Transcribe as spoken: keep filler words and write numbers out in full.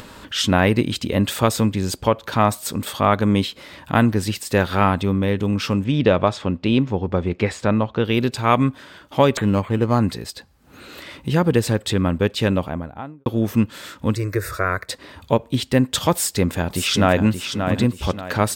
schneide ich die Endfassung dieses Podcasts und frage mich angesichts der Radiomeldungen schon wieder, was von dem, worüber wir gestern noch geredet haben, heute noch relevant ist. Ich habe deshalb Tilman Böttcher noch einmal angerufen und ihn gefragt, ob ich denn trotzdem fertig schneiden und den Podcast